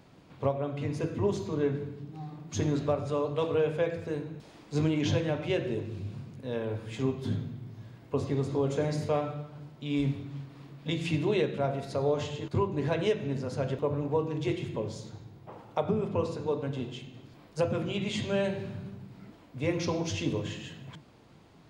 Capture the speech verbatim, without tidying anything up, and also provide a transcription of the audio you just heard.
Program pięćset plus, który przyniósł bardzo dobre efekty zmniejszenia biedy wśród polskiego społeczeństwa i likwiduje prawie w całości trudny, haniebny w zasadzie problem głodnych dzieci w Polsce. A były w Polsce głodne dzieci. Zapewniliśmy większą uczciwość.